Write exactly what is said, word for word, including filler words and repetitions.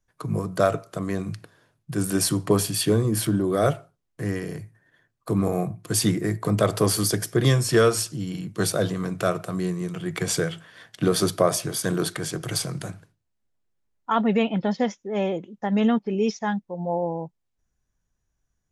como dar también desde su posición y su lugar, eh, como, pues sí, eh, contar todas sus experiencias y pues alimentar también y enriquecer los espacios en los que se presentan. Ah, muy bien. Entonces, eh, también lo utilizan como